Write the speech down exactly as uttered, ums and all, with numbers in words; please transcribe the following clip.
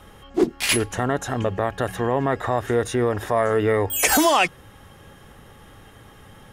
Lieutenant, I'm about to throw my coffee at you and fire you. Come on!